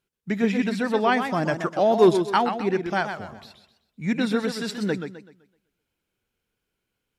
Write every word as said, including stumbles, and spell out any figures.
Because you deserve a lifeline after all those outdated platforms. You deserve a system that